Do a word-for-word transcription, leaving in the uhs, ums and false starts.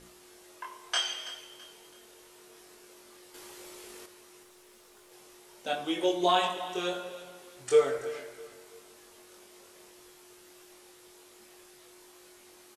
Then we will line the burner.